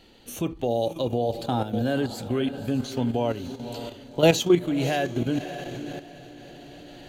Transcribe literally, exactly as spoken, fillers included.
football of all time, and that is the great Vince Lombardi. Last week we had the Vince